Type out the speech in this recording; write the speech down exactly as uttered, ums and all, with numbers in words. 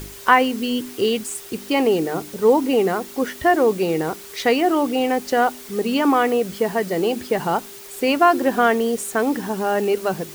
I we adds इत्यनेन रोगेण कुष्ठरोगेण क्षयरोगेण च म्रियमाणेभ्यः जनेभ्यः सेवागृहाणि सङ्घः निर्वहति।